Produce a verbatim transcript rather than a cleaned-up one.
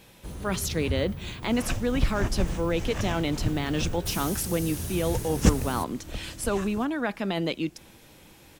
frustrated, and it's really hard to break it down into manageable chunks when you feel overwhelmed. So we want to recommend that you